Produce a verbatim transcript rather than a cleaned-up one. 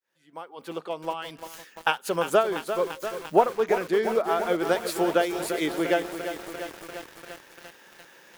You might want to look online at some of those. But what we're going to do uh, over the next four days is we're going